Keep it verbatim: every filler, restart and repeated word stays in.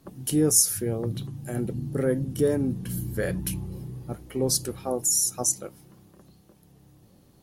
Giersfeld and Bregentved are close to Haslev.